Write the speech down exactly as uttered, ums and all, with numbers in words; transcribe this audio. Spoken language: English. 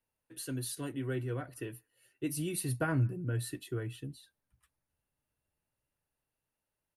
gypsum is slightly radioactive, its use is banned in most situations.